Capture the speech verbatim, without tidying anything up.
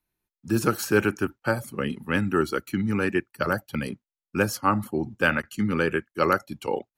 This oxidative pathway renders accumulated galactonate less harmful than accumulated galactitol.